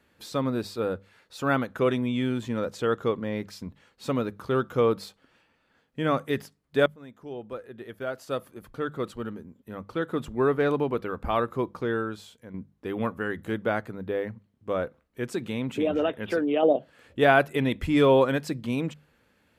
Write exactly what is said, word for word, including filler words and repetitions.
Some of this uh, ceramic coating we use, you know, that Cerakote makes, and some of the clear coats, you know, it's definitely cool. But if that stuff, if clear coats would have been, you know, clear coats were available, but they were powder coat clears, and they weren't very good back in the day. But it's a game changer. Yeah, they like to turn yellow. Yeah, and they peel, and it's a game changer.